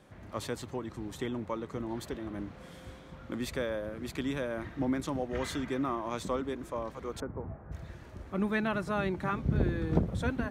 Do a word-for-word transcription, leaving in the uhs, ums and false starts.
og satse på, at de kunne stjæle nogle bolde og køre nogle omstillinger, men, men vi, skal, vi skal lige have momentum over vores side igen og, og have stolpe ind, for, for det var tæt på. Og nu vender der så en kamp øh, på søndag